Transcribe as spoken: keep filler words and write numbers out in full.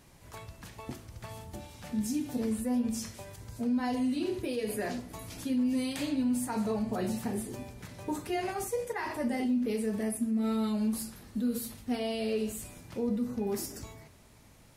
De presente, uma limpeza que nenhum sabão pode fazer. Porque não se trata da limpeza das mãos, dos pés ou do rosto.